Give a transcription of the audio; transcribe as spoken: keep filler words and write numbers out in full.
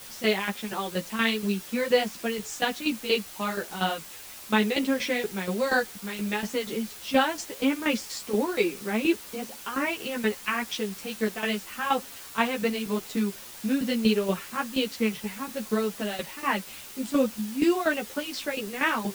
say action all the time. We hear this, but it's such a big part of my mentorship, my work, my message is just in my story, right? Is I am an action taker. That is how I have been able to move the needle, have the expansion, have the growth that I've had. And so if you are in a place right now